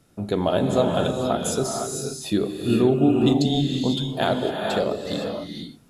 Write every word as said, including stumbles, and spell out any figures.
gemeinsam eine Praxis für Logopädie und Ergotherapie.